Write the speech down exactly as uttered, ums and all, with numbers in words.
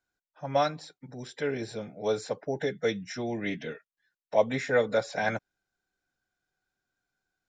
Haman's boosterism was supported by Joe Reeder, publisher of the "San Jose Mercury".